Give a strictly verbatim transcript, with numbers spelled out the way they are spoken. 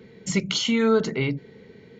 secured it